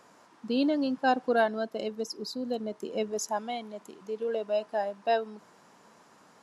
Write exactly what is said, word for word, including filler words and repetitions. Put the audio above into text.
ދީނަށް އިންކާރުކުރާ ނުވަތަ އެއްވެސް އުސޫލެއް ނެތި އެއްވެސް ހަމައެއް ނެތި ދިރިއުޅޭ ބަޔަކާ އެއްބައިވުމުގެ